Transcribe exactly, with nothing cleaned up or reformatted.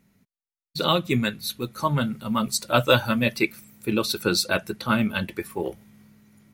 These arguments were common amongst other Hermetic philosophers at the time and before.